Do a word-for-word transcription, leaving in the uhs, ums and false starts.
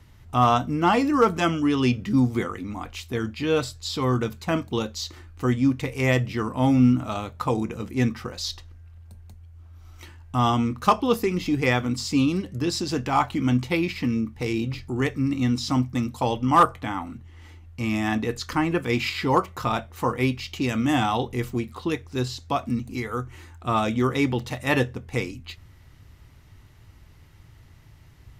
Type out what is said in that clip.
Uh, neither of them really do very much. They're just sort of templates for you to add your own uh, code of interest. Um, couple of things you haven't seen. This is a documentation page written in something called Markdown. And it's kind of a shortcut for H T M L. If we click this button here, uh, you're able to edit the page.